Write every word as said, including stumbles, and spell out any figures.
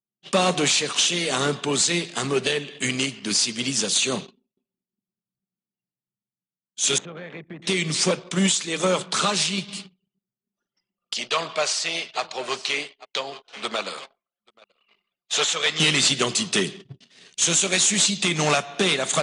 pas de chercher à imposer un modèle unique de civilisation. Ce serait répéter une fois de plus l'erreur tragique qui, dans le passé, a provoqué tant de malheurs. Ce serait nier les identités. Ce serait susciter non la paix et la fraternité,